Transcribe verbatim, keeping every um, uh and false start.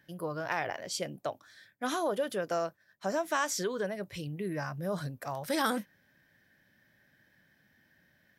英国跟爱尔兰的限动，然后我就觉得好像发食物的那个频率啊没有很高，非常